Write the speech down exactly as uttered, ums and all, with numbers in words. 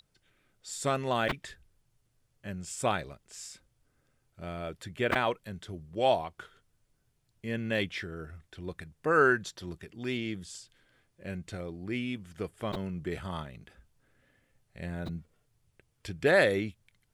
sunlight, and silence. Uh, to get out and to walk in nature, to look at birds, to look at leaves, and to leave the phone behind. And today,